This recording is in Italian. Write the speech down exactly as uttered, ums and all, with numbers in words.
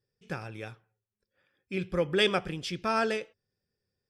Italia. Il problema principale